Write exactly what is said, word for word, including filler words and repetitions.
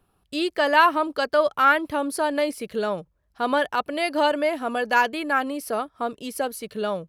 ई कला हम कतहुँ आन ठामसँ नहि सिखलहुँ, हमर अपने घरमे हमर दादी नानीसँ हम ईसब सिखलहुँ।